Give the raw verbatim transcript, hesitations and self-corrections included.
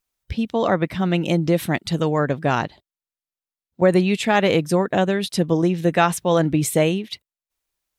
people are becoming indifferent to the Word of God. Whether you try to exhort others to believe the gospel and be saved,